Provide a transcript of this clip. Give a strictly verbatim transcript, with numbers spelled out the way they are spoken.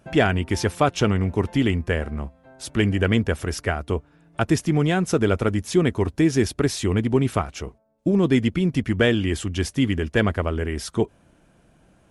piani che si affacciano in un cortile interno, splendidamente affrescato, a testimonianza della tradizione cortese espressione di Bonifacio. Uno dei dipinti più belli e suggestivi del tema cavalleresco